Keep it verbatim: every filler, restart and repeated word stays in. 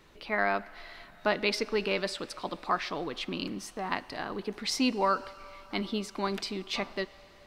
care of, but basically gave us what's called a partial, which means that uh, we could proceed work, and he's going to check the